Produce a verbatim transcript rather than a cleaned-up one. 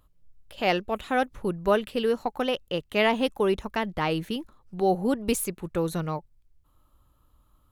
খেলপথাৰত ফুটবল খেলুৱৈসকলে একেৰাহে কৰি থকা ডাইভিং বহুত বেছি পুতৌজনক